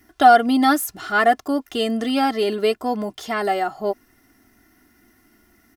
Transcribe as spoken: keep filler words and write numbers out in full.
Terminus भारतको केन्द्रीय रेलवेको मुख्यालय हो।